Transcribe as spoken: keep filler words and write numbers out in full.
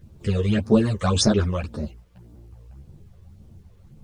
teoría pueden causar la muerte.